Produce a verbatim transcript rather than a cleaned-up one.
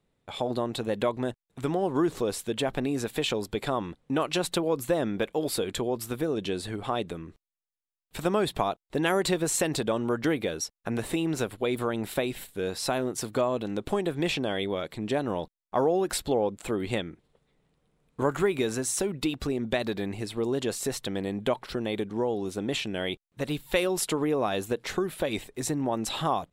hold on to their dogma, the more ruthless the Japanese officials become, not just towards them but also towards the villagers who hide them. For the most part, the narrative is centered on Rodriguez, and the themes of wavering faith, the silence of God, and the point of missionary work in general are all explored through him. Rodriguez is so deeply embedded in his religious system and indoctrinated role as a missionary that he fails to realize that true faith is in one's heart